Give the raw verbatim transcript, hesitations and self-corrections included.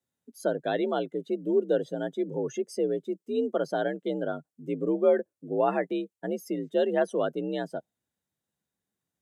सरकारी मालकीची दूरदर्शनाची भौशीक सेवेची तीन प्रसारण केंद्रां दिब्रुगड, गुवाहाटी आनी सिलचर ह्या सुवातींनी आसात.